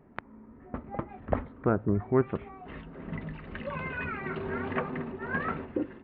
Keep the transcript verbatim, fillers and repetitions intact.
Встать не хочешь?